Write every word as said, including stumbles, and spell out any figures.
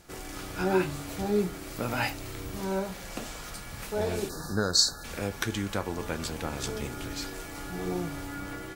Uh, Bye-bye. Uh, uh, Nurse, uh, could you double the benzodiazepine, please? Uh,